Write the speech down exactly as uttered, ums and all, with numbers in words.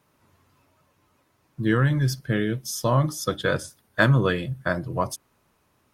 During this period songs such as "Emily" and "What's Up?